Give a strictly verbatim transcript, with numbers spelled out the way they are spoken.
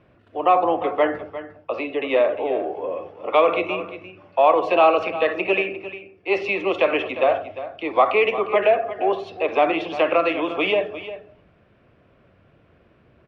ਉਹਨਾਂ ਕੋਲੋਂ ਇਕਵਿਪਮੈਂਟ ਅਸੀਂ ਜਿਹੜੀ ਹੈ ਉਹ ਰਿਕਵਰ ਕੀਤੀ ਔਰ ਉਸ ਦੇ ਨਾਲ ਅਸੀਂ ਟੈਕਨੀਕਲੀ ਇਸ ਚੀਜ਼ ਨੂੰ ਸਟੈਬਲਿਸ਼ ਕੀਤਾ ਕਿ ਵਾਕਈ ਜਿਹੜੀ ਇਕਵਿਪਮੈਂਟ ਹੈ ਉਸ ਐਗਜ਼ਾਮੀਨੇਸ਼ਨ ਸੈਂਟਰਾਂ 'ਤੇ ਯੂਜ਼ ਹੋਈ ਹੈ